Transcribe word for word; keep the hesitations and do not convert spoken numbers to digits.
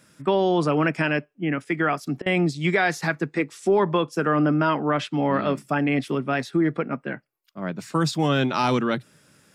goals. I want to kind of, you know, figure out some things. You guys have to pick four books that are on the Mount Rushmore mm. of financial advice. Who are you putting up there? All right. The first one I would recommend